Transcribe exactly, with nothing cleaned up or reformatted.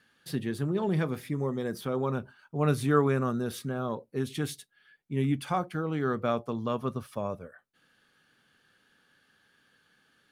messages, and we only have a few more minutes, so I want to I want to zero in on this now. Is just, you know, you talked earlier about the love of the Father.